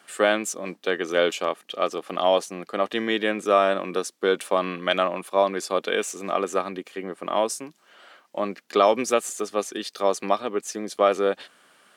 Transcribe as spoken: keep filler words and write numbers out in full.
Friends und der Gesellschaft, also von außen. Können auch die Medien sein und das Bild von Männern und Frauen, wie es heute ist. Das sind alles Sachen, die kriegen wir von außen. Und Glaubenssatz ist das, was ich draus mache, beziehungsweise